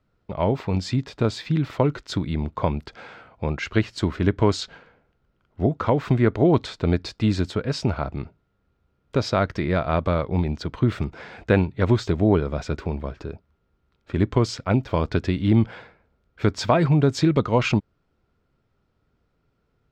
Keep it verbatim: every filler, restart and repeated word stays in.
auf und sieht, dass viel Volk zu ihm kommt, und spricht zu Philippus: »Wo kaufen wir Brot, damit diese zu essen haben?« Das sagte er aber, um ihn zu prüfen, denn er wusste wohl, was er tun wollte. Philippus antwortete ihm: »Für zweihundert Silbergroschen